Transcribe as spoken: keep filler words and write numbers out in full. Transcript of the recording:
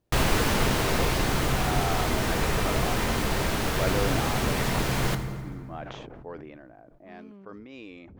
whether or not it's too much for the internet. And mm. for me,